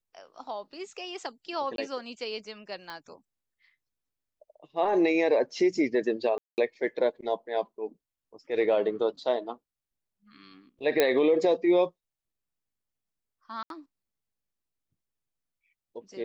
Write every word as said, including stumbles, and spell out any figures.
Hobbies क्या, ये सबकी ओके हॉबीज लाइक, होनी चाहिए जिम करना तो। हाँ नहीं यार, अच्छी चीज है जिम जाना, लाइक फिट रखना अपने आप को, उसके रिगार्डिंग तो अच्छा है ना। हम्म। लाइक रेगुलर जाती हो आप? हाँ। ओके,